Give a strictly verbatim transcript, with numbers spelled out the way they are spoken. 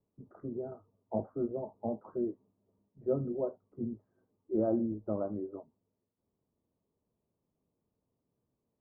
il cria en faisant entrer John Watkins et Alice dans la maison.